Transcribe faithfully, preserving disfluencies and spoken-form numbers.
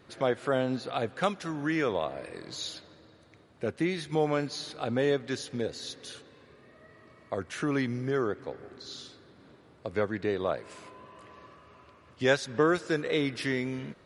My friends, I've come to realize that these moments I may have dismissed are truly miracles of everyday life. Yes, birth and aging